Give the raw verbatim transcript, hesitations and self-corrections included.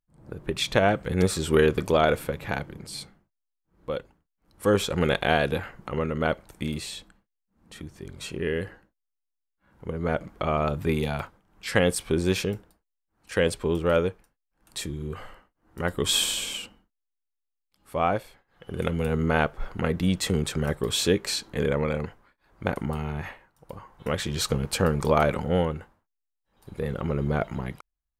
the pitch tab, and this is where the glide effect happens. But first I'm going to add, I'm going to map these two things here. I'm going to map uh, the uh, transposition, transpose rather, to macros five, and then I'm going to map my detune to macro six, and then I'm going to map my, well, I'm actually just going to turn glide on, and then I'm going to map my